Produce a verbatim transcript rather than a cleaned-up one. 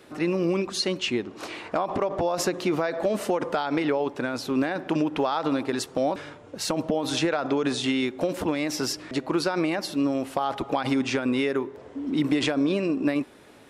num único sentido. É uma proposta que vai confortar melhor o trânsito, né, tumultuado naqueles pontos. São pontos geradores de confluências de cruzamentos, no fato com a Rio de Janeiro e Benjamin, né,